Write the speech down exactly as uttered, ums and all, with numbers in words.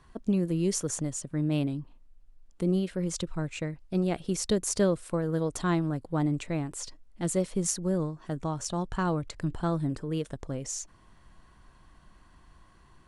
knew the uselessness of remaining, the need for his departure, and yet he stood still for a little time like one entranced, as if his will had lost all power to compel him to leave the place.